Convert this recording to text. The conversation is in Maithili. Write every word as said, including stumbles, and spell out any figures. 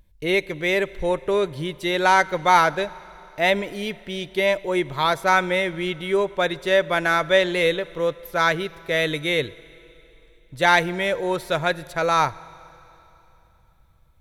एक बेर फोटो घिचेलाक बाद एमईपीकेँ ओहि भाषामे वीडियो परिचय बनाबय लेल प्रोत्साहित कयल गेल, जाहिमे ओ सहज छलाह।